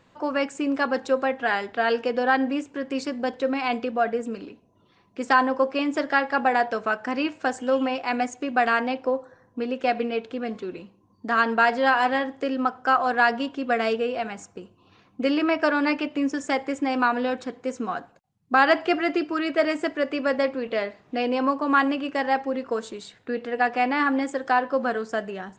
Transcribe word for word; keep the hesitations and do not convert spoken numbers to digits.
Covaxin का बच्चों पर ट्रायल ट्रायल के दौरान बीस प्रतिशत बच्चों में एंटीबॉडीज मिली। किसानों को केंद्र सरकार का बड़ा तोहफा, खरीफ फसलों में एमएसपी बढ़ाने को मिली कैबिनेट की मंजूरी। धान, बाजरा, अरहर, तिल, मक्का और रागी की बढ़ाई गई एमएसपी। दिल्ली में कोरोना के तीन सौ सैंतीस नए मामले और छत्तीस मौत। भारत के प्रति पूरी तरह से प्रतिबद्ध है ट्विटर, नए नियमों को मानने की कर रहा है पूरी कोशिश। ट्विटर का कहना है, हमने सरकार को भरोसा दिया,